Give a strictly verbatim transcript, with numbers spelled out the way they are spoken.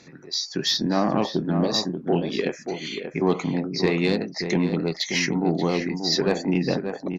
s tussna akked Mass Buḍyaf, iwakken Lezzayer ad tkemmel ad tekcem ugar deg tesraft n yidammen.